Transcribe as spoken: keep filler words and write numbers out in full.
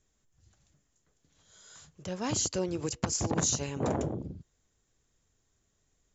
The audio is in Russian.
давай что нибудь послушаем